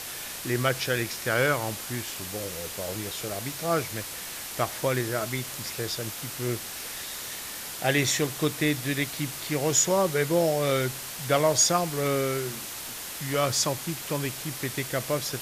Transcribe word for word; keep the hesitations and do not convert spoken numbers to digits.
les matchs à l'extérieur. En plus, bon, on va pas revenir sur l'arbitrage, mais parfois les arbitres qui se laissent un petit peu aller sur le côté de l'équipe qui reçoit. Mais bon, euh, dans l'ensemble, euh, tu as senti que ton équipe était capable cette